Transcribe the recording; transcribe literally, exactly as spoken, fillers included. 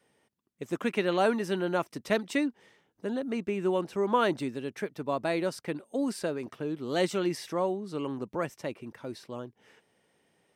If the cricket alone isn't enough to tempt you, then let me be the one to remind you that a trip to Barbados can also include leisurely strolls along the breathtaking coastline,